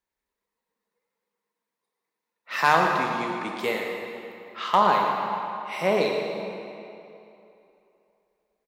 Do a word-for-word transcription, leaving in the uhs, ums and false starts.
How do you begin? Hi, hey.